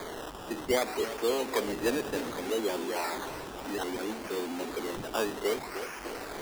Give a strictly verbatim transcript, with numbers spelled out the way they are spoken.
si ha puesto condiciones en el que ya había visto una experiencia.